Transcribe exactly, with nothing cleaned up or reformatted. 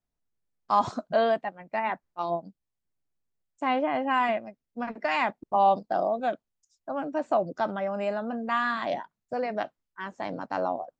อ๋อเออแต่มันก็แอบปลอมใช่ใช่ใช่มันมันก็แอบปลอมแต่ว่าแบบก็มันผสมกับมายองเนสแล้วมันได้อ่ะก็เลยแบบอาใส่มาตลอด